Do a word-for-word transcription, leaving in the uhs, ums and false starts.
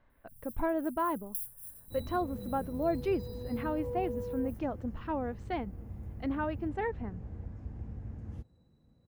a part of the Bible that tells us about the Lord Jesus and how he saves us from the guilt and power of sin and how we can serve him.